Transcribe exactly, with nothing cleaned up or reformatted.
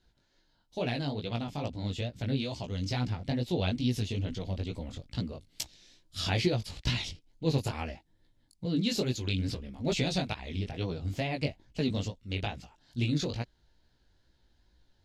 后来呢，我就帮他发了朋友圈，反正也有好多人加他。但是做完第一次宣传之后，他就跟我说：“探哥，还是要做代理。”我说：“咋嘞？”我说：“你说的做零售的嘛，我宣传代理，大家会很反感。”他就跟我说：“没办法，零售它。”